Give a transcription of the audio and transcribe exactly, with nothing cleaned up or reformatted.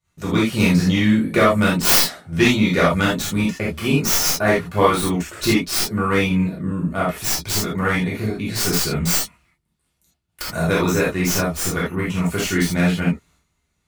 the weekend, the new government, the new government went against a proposal to protect marine, uh, Pacific marine eco- ecosystems. Uh, that was at the South Pacific Regional Fisheries Management